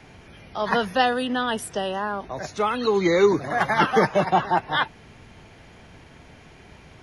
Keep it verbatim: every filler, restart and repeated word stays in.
Of a very nice day out. I'll strangle you.